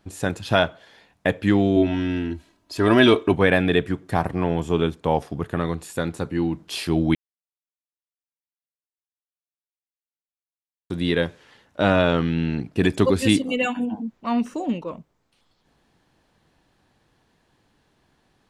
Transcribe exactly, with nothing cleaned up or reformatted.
Nel senso, cioè, è più... mh, secondo me lo, lo puoi rendere più carnoso del tofu perché ha una consistenza più chewy, posso dire. Ehm, che detto Un po' più così, simile a un, a un fungo.